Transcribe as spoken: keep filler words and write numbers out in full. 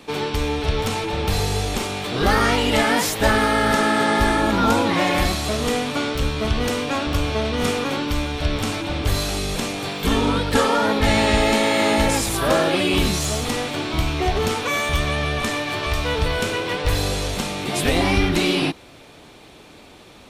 L'aire està molt net. Tothom és feliç. Ets benvingut.